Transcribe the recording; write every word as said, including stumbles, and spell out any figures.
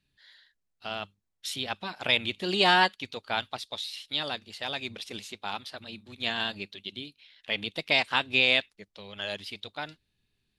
uh, si apa Randy tuh lihat gitu kan, pas posisinya lagi saya lagi berselisih paham sama ibunya gitu. Jadi Randy tuh kayak kaget gitu. Nah dari situ kan